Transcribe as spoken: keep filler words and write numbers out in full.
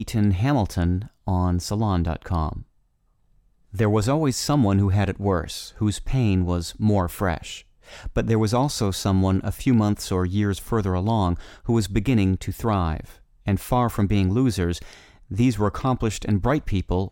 Ethan Hamilton on Salon dot com. There was always someone who had it worse, whose pain was more fresh. But there was also someone a few months or years further along who was beginning to thrive. And far from being losers, these were accomplished and bright people